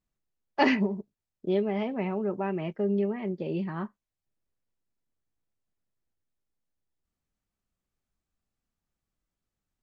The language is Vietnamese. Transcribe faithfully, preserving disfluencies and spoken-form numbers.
Vậy mày thấy mày không được ba mẹ cưng như mấy anh chị hả?